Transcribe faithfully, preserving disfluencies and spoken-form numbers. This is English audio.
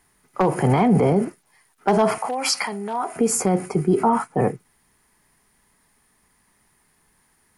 open-ended, but of course cannot be said to be authored.